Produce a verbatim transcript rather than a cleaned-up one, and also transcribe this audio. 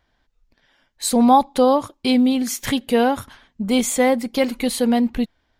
Son mentor, Emil Stricker, décède quelques semaines plus tard.